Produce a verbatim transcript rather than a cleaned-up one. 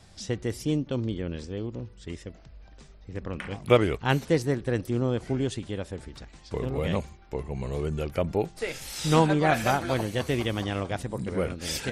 setecientos millones de euros, se dice, se dice pronto, ¿eh? Rápido. Antes del treinta y uno de julio si quiere hacer fichajes. Pues bueno, pues como no vende el campo... Sí. No, mira, va, bueno, ya te diré mañana lo que hace porque... Bueno.